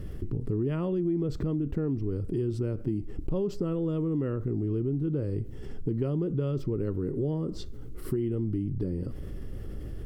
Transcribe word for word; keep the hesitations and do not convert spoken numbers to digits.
people. The reality we must come to terms with is that the post nine eleven American we live in today, the government does whatever it wants, freedom be damned.